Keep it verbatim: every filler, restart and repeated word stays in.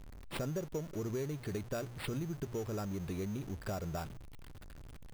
சந்தர்ப்பம் ஒருவேளை கிடைத்தால் சொல்லிவிட்டு போகலாம் என்று எண்ணி உட்கார்ந்தான்.